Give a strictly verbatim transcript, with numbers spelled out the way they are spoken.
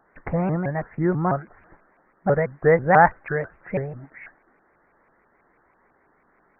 came in a few months, but a disastrous change.